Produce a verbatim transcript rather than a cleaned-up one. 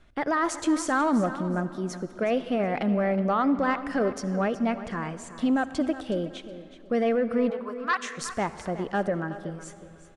At last two solemn-looking monkeys with gray hair and wearing long black coats and white neckties came up to the cage, where they were greeted with much respect by the other monkeys.